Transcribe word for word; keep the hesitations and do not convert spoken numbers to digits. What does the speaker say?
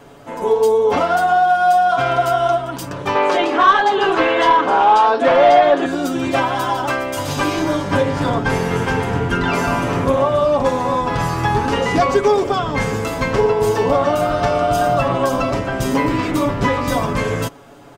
Oh, oh, sing hallelujah, hallelujah. We will praise your name. Oh, oh, get your groove on. Oh, oh.